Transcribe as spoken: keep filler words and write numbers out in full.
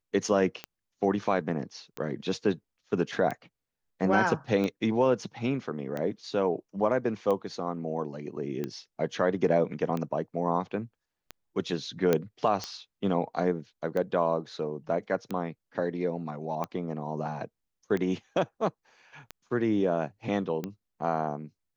it's like forty-five minutes, right? Just to, for the trek. And wow. that's a pain. Well, it's a pain for me, right? So what I've been focused on more lately is I try to get out and get on the bike more often, which is good. Plus, you know, I've I've got dogs, so that gets my cardio, my walking, and all that pretty pretty uh, handled. Um,